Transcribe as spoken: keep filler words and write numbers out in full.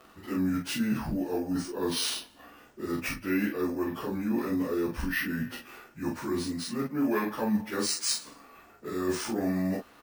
community who are with us uh, today. I welcome you and I appreciate your presence. Let me welcome guests uh, from